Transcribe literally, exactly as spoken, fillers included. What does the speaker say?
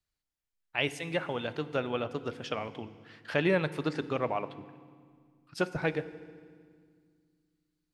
عايز تنجح ولا هتفضل ولا هتفضل فاشل على طول؟ خلينا انك فضلت تجرب على طول. خسرت حاجه؟